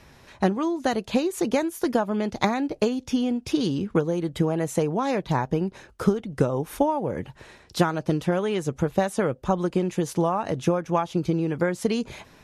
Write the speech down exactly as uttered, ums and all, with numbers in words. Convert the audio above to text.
and ruled that a case against the government and A T and T related to N S A wiretapping could go forward. Jonathan Turley is a professor of public interest law at George Washington University